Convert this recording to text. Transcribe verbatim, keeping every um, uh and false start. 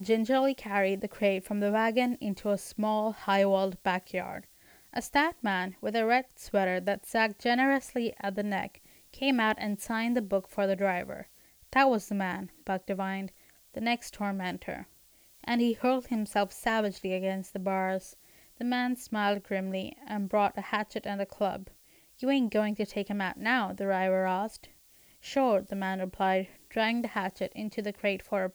gingerly carried the crate from the wagon into a small, high-walled backyard. A stout man with a red sweater that sagged generously at the neck came out and signed the book for the driver. That was the man, Buck divined, the next tormentor. And he hurled himself savagely against the bars. The man smiled grimly and brought a hatchet and a club. "You ain't going to take him out now?" the driver asked. "Sure," the man replied, drawing the hatchet into the crate for a